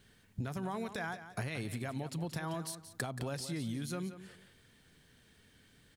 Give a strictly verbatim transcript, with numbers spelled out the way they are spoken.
Nothing wrong with that. Hey, if you got multiple talents, God bless you, use them.